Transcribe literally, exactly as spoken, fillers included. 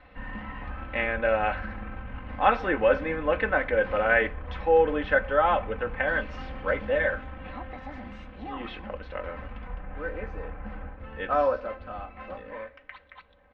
And uh, honestly, it wasn't even looking that good, but I totally checked her out with her parents right there. I hope this isn't steel. You should probably start over. Where is it? It's, oh, it's up top. Okay. Yeah.